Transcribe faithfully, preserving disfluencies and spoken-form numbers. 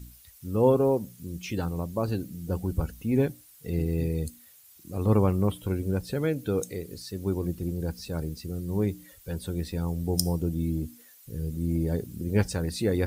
Loro ci danno la base da cui partire e a loro va il nostro ringraziamento, e se voi volete ringraziare insieme a noi penso che sia un buon modo di, eh, di ringraziare sia gli